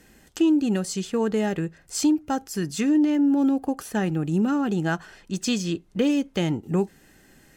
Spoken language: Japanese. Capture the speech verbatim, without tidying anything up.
金利の指標である新発じゅうねんもの国債の利回りが一時 ゼロてんろく